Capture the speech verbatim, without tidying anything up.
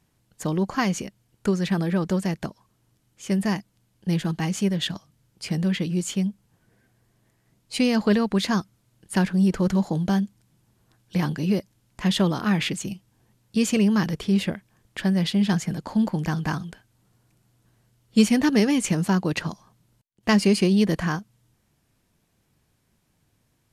走路快些，肚子上的肉都在抖。现在那双白皙的手全都是淤青。血液回流不畅，造成一坨坨红斑。两个月他瘦了二十斤，一七零码的 T 恤穿在身上显得空空荡荡的。以前他没为钱发过愁，大学学医的他